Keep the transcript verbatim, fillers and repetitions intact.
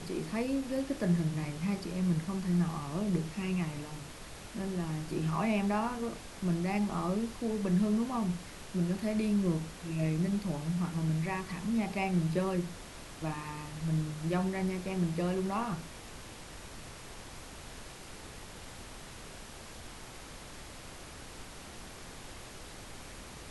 chị thấy với cái tình hình này hai chị em mình không thể nào ở được hai ngày lần, nên là chị hỏi em đó, mình đang ở khu Bình Hưng đúng không, mình có thể đi ngược về Ninh Thuận hoặc là mình ra thẳng Nha Trang mình chơi, và mình dông ra Nha Trang mình chơi luôn đó.